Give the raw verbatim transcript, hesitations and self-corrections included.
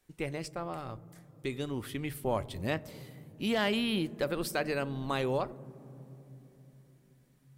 A internet estava pegando o filme forte, né? E aí a velocidade era maior,